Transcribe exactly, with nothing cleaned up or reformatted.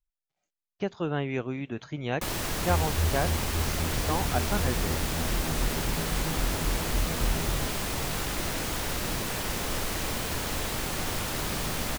quatre-vingt-huit rue de Trignac, quarante-quatre, six cents à Saint-Nazaire.